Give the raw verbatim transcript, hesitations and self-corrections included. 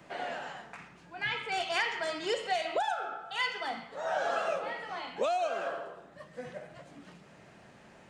When I say Angelin, you say woo! Angelin! Angelin! Whoa!